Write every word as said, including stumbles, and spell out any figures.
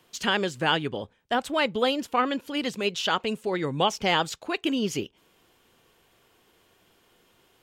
Time is valuable. That's why Blaine's Farm and Fleet has made shopping for your must-haves quick and easy.